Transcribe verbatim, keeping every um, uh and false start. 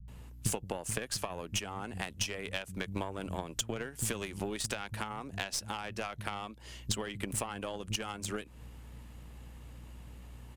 Football Fix, follow John at J F McMullen on Twitter. Philly Voice dot com, S I dot com is where you can find all of John's written